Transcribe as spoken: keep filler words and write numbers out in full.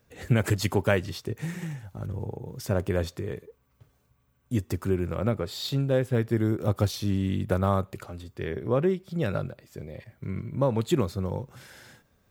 なんか自己開示してあのさらけ出して言ってくれるのはなんか信頼されてる証だなって感じて、悪い気にはならないですよね。うん、まあもちろんその